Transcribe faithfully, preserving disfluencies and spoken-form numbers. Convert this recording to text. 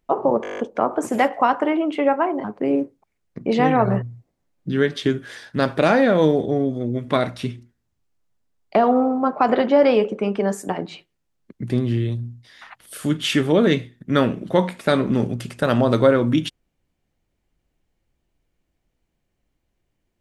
Topa, o outro topa. Se der quatro, a gente já vai dentro e, e Que já legal. joga. Divertido. Na praia ou, ou algum parque? É uma quadra de areia que tem aqui na cidade. Entendi. Futevôlei? Não, qual que que tá no, no- o que que tá na moda agora é o beach